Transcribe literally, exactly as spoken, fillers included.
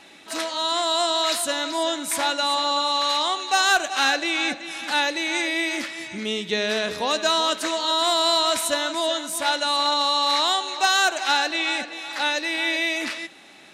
تو آسمون سلام بر علی، علی میگه خدا تو آسمون سلام بر علی، علی